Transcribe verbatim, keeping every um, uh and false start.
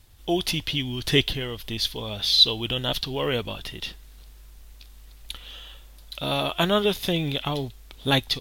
O T P will take care of this for us, so we don't have to worry about it. Uh, another thing I would like to